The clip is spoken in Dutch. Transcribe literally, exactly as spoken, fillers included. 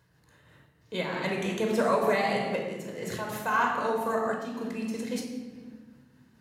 Ja, en ik, ik heb het erover, hè. Het, het, het gaat vaak over artikel drieëntwintig is